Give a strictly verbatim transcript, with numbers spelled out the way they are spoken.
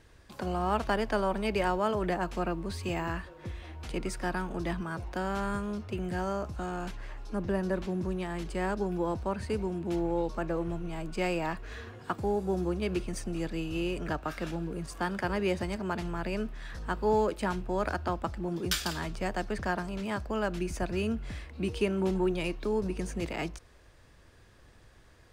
telur. Tadi telurnya di awal udah aku rebus ya, jadi sekarang udah mateng, tinggal uh, ngeblender bumbunya aja. Bumbu opor sih bumbu pada umumnya aja ya, aku bumbunya bikin sendiri, nggak pakai bumbu instan karena biasanya kemarin-kemarin aku campur atau pakai bumbu instan aja, tapi sekarang ini aku lebih sering bikin bumbunya itu bikin sendiri aja.